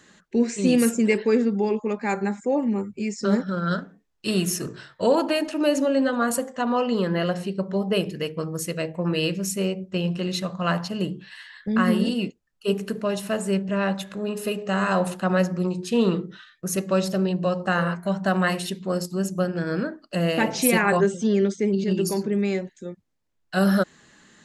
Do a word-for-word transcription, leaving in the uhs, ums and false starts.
Por cima, Isso. assim, depois do bolo colocado na forma? Isso, né? Aham. Isso. Ou dentro mesmo ali na massa que tá molinha, né? Ela fica por dentro. Daí quando você vai comer, você tem aquele chocolate ali. Uhum. Aí, o que que tu pode fazer para, tipo, enfeitar ou ficar mais bonitinho? Você pode também botar, cortar mais, tipo, as duas bananas. É, você Fatiado, corta assim, no sentido do isso. comprimento.